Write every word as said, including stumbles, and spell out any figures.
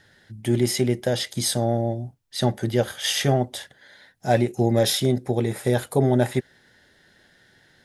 de laisser les tâches qui sont, si on peut dire, chiantes, aller aux machines pour les faire comme on a fait